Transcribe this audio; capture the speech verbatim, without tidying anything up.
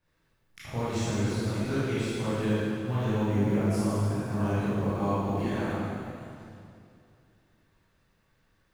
Hogy is megőrződöm, örök is, hogy Magyarul piacon a legjobbak a kopjára.